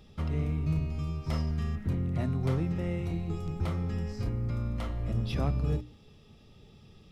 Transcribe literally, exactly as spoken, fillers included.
Days and Willie Mays and chocolate